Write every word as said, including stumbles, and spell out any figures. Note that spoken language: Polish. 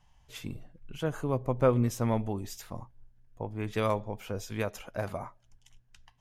ci, że chyba popełni samobójstwo, powiedziała poprzez wiatr Ewa.